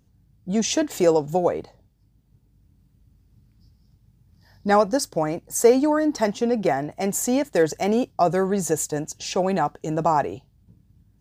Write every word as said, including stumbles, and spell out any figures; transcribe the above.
you should feel a void. Now at this point, say your intention again and see if there's any other resistance showing up in the body.